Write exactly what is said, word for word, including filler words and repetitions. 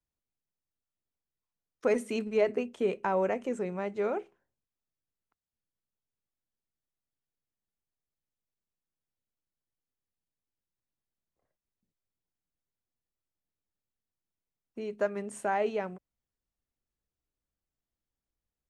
Pues sí, fíjate que ahora que soy mayor, sí, también Psy, amo.